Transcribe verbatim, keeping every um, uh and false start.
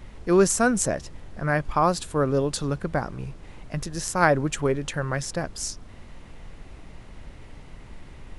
It was sunset, and I paused for a little to look about me, and to decide which way to turn my steps.